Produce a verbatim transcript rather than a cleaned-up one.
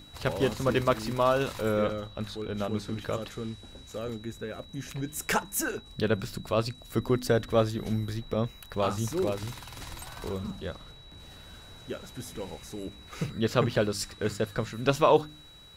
Ich habe oh, jetzt mal den Maximal äh, ja, an Nanosync gehabt. Schon sagen, du gehst da ja ab wie Schmitzkatze. Ja, da bist du quasi für kurze Zeit quasi unbesiegbar. Quasi, so. quasi. Und ja. Ja, das bist du doch auch so. Jetzt habe ich halt das äh, Self-Kampf. Das war auch